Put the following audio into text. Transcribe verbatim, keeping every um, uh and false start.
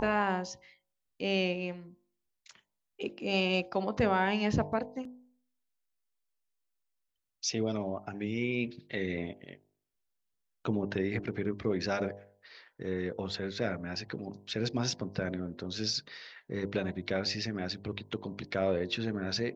estás, eh, eh, ¿cómo te va en esa parte? Sí, bueno, a mí, eh, como te dije, prefiero improvisar eh, o ser, o sea, me hace como ser es más espontáneo, entonces eh, planificar sí se me hace un poquito complicado, de hecho se me hace